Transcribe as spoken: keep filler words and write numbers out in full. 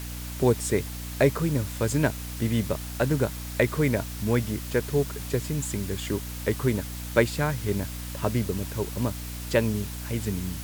ꯄꯣꯠꯁꯦ ꯑꯩꯈꯣꯏꯅ ꯐꯖꯅ ꯄꯤꯕꯤꯕ ꯑꯗꯨꯒ ꯑꯩꯈꯣꯏꯅ ꯃꯣꯏꯒꯤ ꯆꯠꯊꯣꯛ ꯆꯠꯁꯤꯟꯁꯤꯡꯗꯁꯨ ꯑꯩꯈꯣꯏꯅ ꯄꯩꯁꯥ ꯍꯦꯟꯅ ꯊꯥꯕꯤꯕ ꯃꯊꯧ ꯑꯃ ꯆꯪꯉꯤ ꯍꯥꯏꯖꯅꯤꯡꯉꯤ꯫